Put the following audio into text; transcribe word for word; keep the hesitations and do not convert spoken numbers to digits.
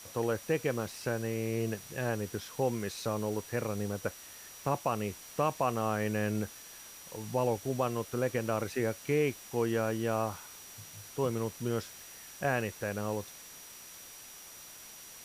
olleet tekemässä, niin äänityshommissa on ollut herran nimeltä Tapani Tapanainen, valokuvannut legendaarisia keikkoja ja toiminut myös äänittäjänä, ollut